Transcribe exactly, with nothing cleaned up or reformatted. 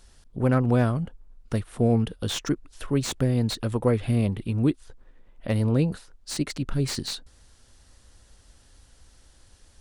When unwound, they formed a strip three spans of a great hand in width, and in length sixty paces.